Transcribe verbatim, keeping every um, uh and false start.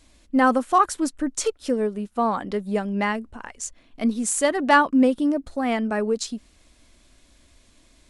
Now the fox was particularly fond of young magpies, and he set about making a plan by which he